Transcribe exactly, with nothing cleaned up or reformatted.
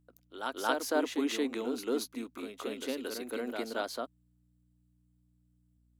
लागसार पयशे घेवन लस दिवपी खंयचेंय लसीकरण केंद्र आसा?